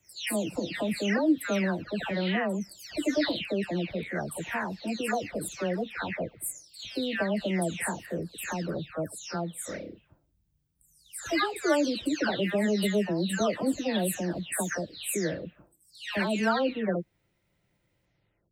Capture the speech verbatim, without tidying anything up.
Might take closer notes on what Christopher known, it's a different case in the patriarchal past, and if you'd like to explore this topic, see Jonathan Ned Katz's fabulous book, Blood Slave. Perhaps you already think about the gender divisions built into the notion of separate spheres, an ideology that